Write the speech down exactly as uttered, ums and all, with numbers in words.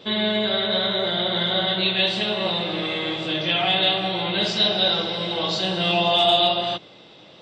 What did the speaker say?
بشرا فجعله نسبا وصهرا